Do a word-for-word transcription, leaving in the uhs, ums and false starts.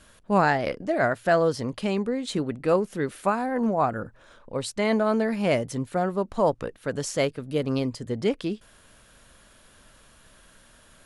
Why, there are fellows in Cambridge who would go through fire and water, or stand on their heads in front of a pulpit for the sake of getting into the dickey.